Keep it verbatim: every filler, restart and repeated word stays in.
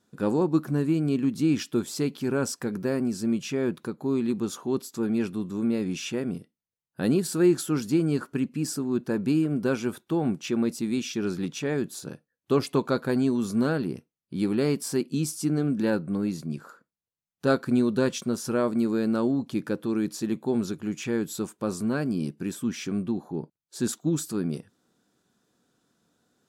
Таково обыкновение людей, что всякий раз, когда они замечают какое-либо сходство между двумя вещами, они в своих суждениях приписывают обеим даже в том, чем эти вещи различаются, то, что, как они узнали, является истинным для одной из них. Так, неудачно сравнивая науки, которые целиком заключаются в познании, присущем духу, с искусствами,